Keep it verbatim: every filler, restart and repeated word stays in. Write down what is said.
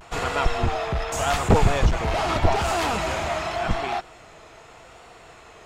I'm not moving. So I have a full answer to that.